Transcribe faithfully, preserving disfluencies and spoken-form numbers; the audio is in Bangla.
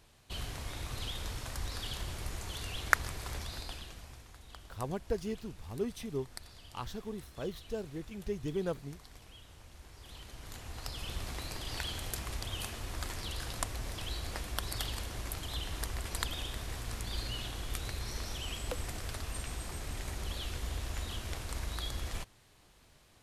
খাবারটা যেহেতু ভালোই ছিল, আশা করি ফাইভ স্টার রেটিংটাই দেবেন আপনি।